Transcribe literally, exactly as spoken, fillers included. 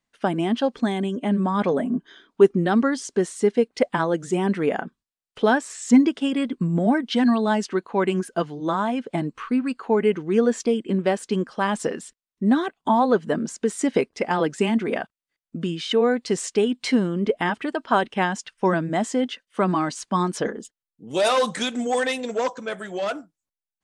financial planning and modeling with numbers specific to Alexandria, plus syndicated, more generalized recordings of live and pre-recorded real estate investing classes, not all of them specific to Alexandria. Be sure to stay tuned after the podcast for a message from our sponsors. Well, good morning and welcome, everyone.